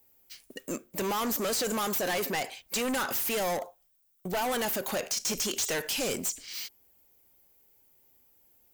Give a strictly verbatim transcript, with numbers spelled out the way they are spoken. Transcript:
the moms, most of the moms that I've met, do not feel well enough equipped to teach their kids.